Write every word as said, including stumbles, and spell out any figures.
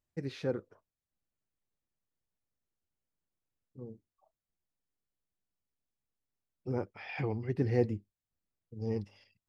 ناحية الشرق. مم. لا، هو المحيط الهادي. الهادي.